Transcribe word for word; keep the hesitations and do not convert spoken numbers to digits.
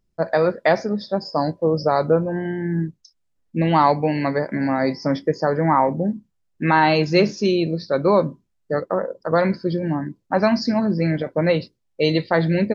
Ela- essa ilustração foi usada num, num álbum, numa, ver- numa edição especial de um álbum, mas esse ilustrador, que eu- agora me fugiu o nome, mas é um senhorzinho japonês, ele faz muita